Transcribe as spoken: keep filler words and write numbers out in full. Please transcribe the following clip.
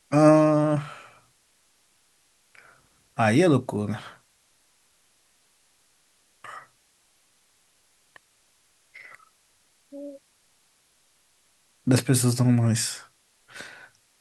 Ah, aí é loucura. Das pessoas normais.